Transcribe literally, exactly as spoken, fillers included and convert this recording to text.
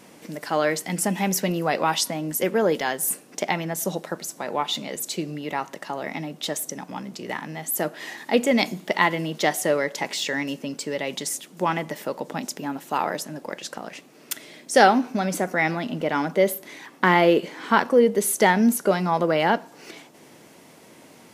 from the colors. And sometimes when you whitewash things, it really does. To, I mean, that's the whole purpose of whitewashing, is to mute out the color, and I just didn't want to do that in this. So I didn't add any gesso or texture or anything to it. I just wanted the focal point to be on the flowers and the gorgeous colors. So let me stop rambling and get on with this. I hot glued the stems going all the way up.